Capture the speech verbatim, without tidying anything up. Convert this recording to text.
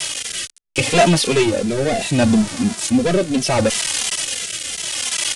اخلاء مسؤوليه، اللي هو احنا بن... مجرد بنساعدك.